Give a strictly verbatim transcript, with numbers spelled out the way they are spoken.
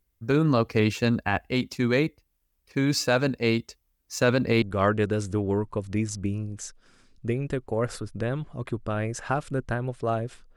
Boone location at eight two eight, two seven eight, seven eight. Regarded as the work of these beings, the intercourse with them occupies half the time of life